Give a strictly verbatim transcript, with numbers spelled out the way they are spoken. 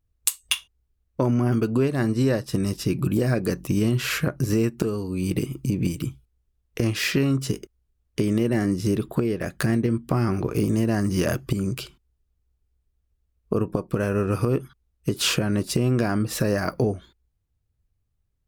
Omwambi gw'erangi ya kinekye guri ahagati y'ensha zetoroire ibiri. Ensha enkye eine erangi erikwera kandi empango eine erangi ya pinki. Orupapura ruriho ekishushani ky'engambisa ya O.